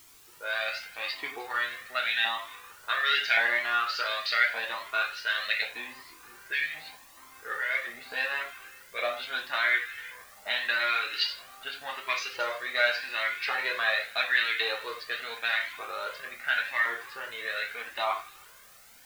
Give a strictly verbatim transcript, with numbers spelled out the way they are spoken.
fast. If it's too boring, let me know. I'm really tired right now, so I'm sorry if I don't sound like a enthusiast, or however you say that, but I'm just really tired, and uh, just, just wanted to bust this out for you guys, because I'm trying to get my every other day upload schedule back, but uh, it's going to be kind of hard, so I need to like, go to doc